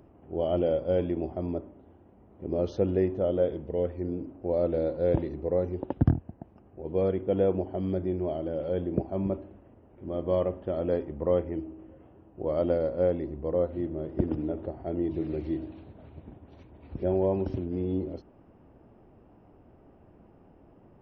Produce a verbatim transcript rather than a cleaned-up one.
وعلى آل محمد كما صليت على إبراهيم وعلى آل إبراهيم وبارك على محمد وعلى آل محمد كما باركت على إبراهيم وعلى آل إبراهيم إنك حميد مجيد. يا مسلمين